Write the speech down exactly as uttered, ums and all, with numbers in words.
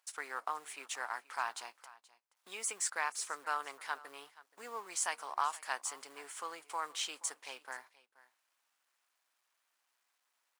for your own future art project. Using scraps from Bone and Company, we will recycle offcuts into new fully formed sheets of paper.